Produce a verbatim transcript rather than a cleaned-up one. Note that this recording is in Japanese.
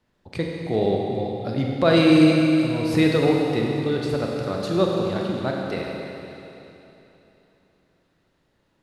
結構あのいっぱいあの生徒がおって運動量小さかったから中学校に野球部なくて。